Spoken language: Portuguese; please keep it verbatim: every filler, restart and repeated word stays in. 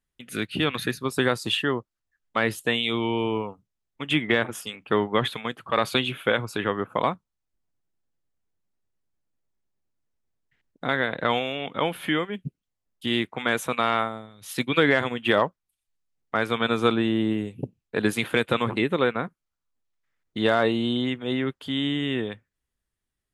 aqui, eu não sei se você já assistiu, mas tem o um de guerra, assim, que eu gosto muito, Corações de Ferro, você já ouviu falar? Ah, é um, é um filme que começa na Segunda Guerra Mundial, mais ou menos ali, eles enfrentando Hitler, né? E aí, meio que